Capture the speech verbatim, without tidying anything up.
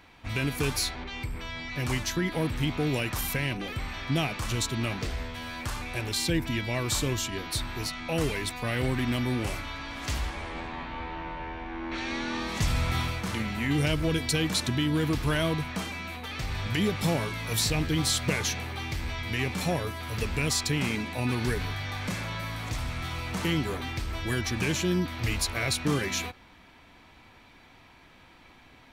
benefits, and we treat our people like family, not just a number. And the safety of our associates is always priority number one. Do you have what it takes to be River proud? Be a part of something special. Be a part of the best team on the river. Ingram, where tradition meets aspiration.